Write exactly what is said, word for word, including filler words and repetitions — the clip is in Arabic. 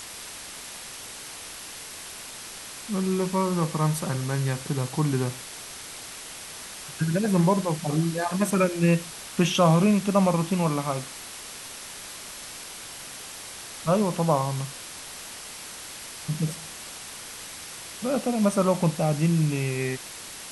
اللي فرض فرنسا ألمانيا كده كل ده. لازم برضه الحريق يعني مثلا في الشهرين كده مرتين ولا حاجة. أيوة طبعا. بس لا ترى مثلا لو كنت قاعدين